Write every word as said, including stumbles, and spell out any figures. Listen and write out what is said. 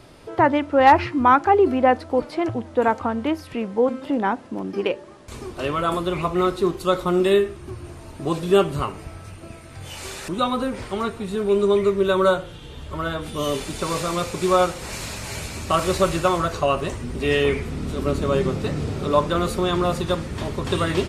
তাদের প্রয়াস মা কালী বিরাজ করছেন উত্তরাখণ্ডের শ্রী বদ্রীনাথ মন্দিরে। আর এবারে আমাদের ভাবনা হচ্ছে উত্তরাখণ্ডের বদ্রীনাথ ধাম পুজো। আমাদের আমরা কিছু বন্ধু বান্ধব মিলে আমরা আমরা ইচ্ছা করতে আমরা প্রতিবার তারকেশ্বর যেতাম আমরা খাওয়াতে, যে আমরা সেবাই করতে। তো লকডাউনের সময় আমরা সেটা করতে পারিনি।